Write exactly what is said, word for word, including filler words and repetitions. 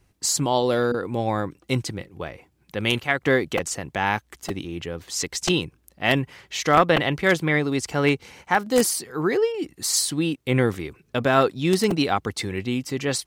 smaller, more intimate way. The main character gets sent back to the age of sixteen. And Straub and N P R's Mary Louise Kelly have this really sweet interview about using the opportunity to just